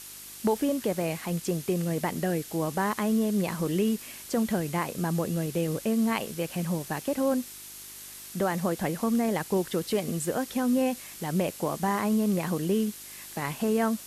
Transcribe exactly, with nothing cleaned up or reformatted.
Bộ phim kể về hành trình tìm người bạn đời của ba anh em nhà hồ ly trong thời đại mà mọi người đều e ngại việc hẹn hò và kết hôn. Đoạn hội thoại hôm nay là cuộc trò chuyện giữa Kyung-hye là mẹ của ba anh em nhà hồ ly và Hae-young